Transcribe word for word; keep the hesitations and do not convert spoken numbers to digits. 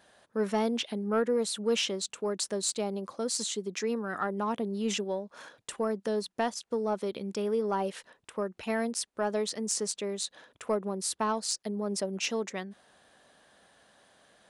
Revenge and murderous wishes towards those standing closest to the dreamer are not unusual, toward those best beloved in daily life, toward parents, brothers, and sisters, toward one's spouse and one's own children.